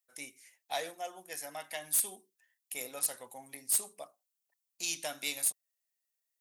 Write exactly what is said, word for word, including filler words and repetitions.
ti. Hay un álbum que se llama Kansu, que él lo sacó con Lil Supa, y también es